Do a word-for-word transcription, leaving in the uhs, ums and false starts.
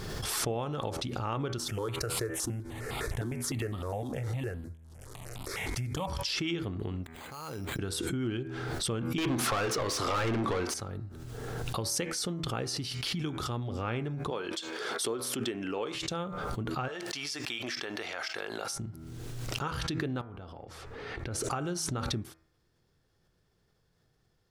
vorne auf die Arme des Leuchters setzen, damit sie den Raum erhellen. Die dort Scheren und Schalen für das Öl sollen ebenfalls aus reinem Gold sein. Aus sechsunddreißig Kilogramm reinem Gold sollst du den Leuchter und all diese Gegenstände herstellen lassen. Achte genau darauf, dass alles nach dem